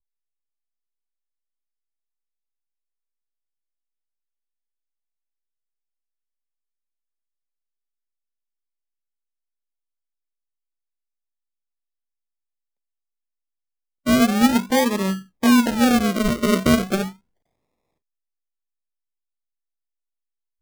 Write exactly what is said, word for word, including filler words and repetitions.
Pedro,